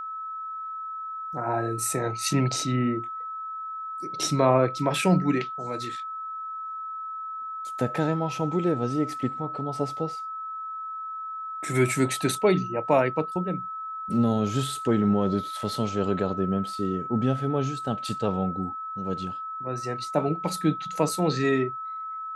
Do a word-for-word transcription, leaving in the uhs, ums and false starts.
Ah, c'est un film qui qui m'a qui m'a chamboulé, on va dire. Qui t'a carrément chamboulé, vas-y, explique-moi comment ça se passe. Tu veux tu veux que je te spoil? Il y a pas y a pas de problème. Non, juste spoil-moi, de toute façon, je vais regarder, même si. Ou bien fais-moi juste un petit avant-goût, on va dire. Vas-y, un petit avant parce que de toute façon, j'ai